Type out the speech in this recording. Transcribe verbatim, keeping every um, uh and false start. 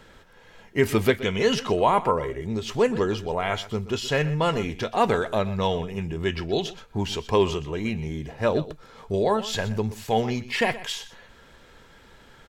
If the victim is cooperating, the swindlers will ask them to send money to other unknown individuals who supposedly need help, or send them phony checks.